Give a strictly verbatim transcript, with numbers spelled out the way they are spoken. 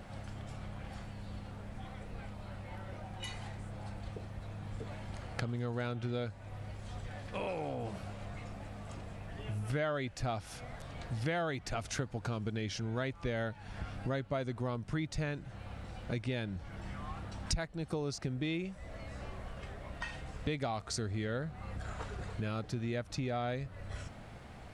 Coming around to the... Oh! Very tough. Very tough triple combination right there. Right by the Grand Prix tent. Again, technical as can be. Big oxer here. Now to the F T I